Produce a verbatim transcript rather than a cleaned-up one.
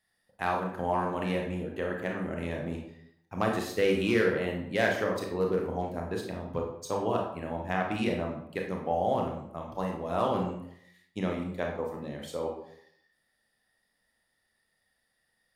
Alvin Kamara money at me or Derrick Henry money at me, I might just stay here and yeah, sure, I'll take a little bit of a hometown discount, but so what? You know, I'm happy and I'm getting the ball and I'm, I'm playing well and, you know, you can kind of go from there. So